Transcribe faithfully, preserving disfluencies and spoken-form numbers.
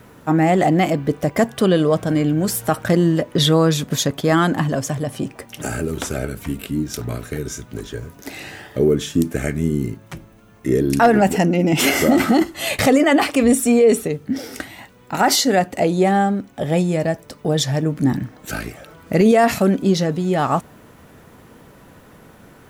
عمال النائب بالتكتل الوطني المستقل جورج بوشكيان، أهلا وسهلا فيك. أهلا وسهلا فيكي، صباح الخير ست نجاة. أول شيء تهني يل... أول ما تهنيني خلينا نحكي بالسياسة. عشرة أيام غيرت وجه لبنان، صحيح. رياح إيجابية عطفة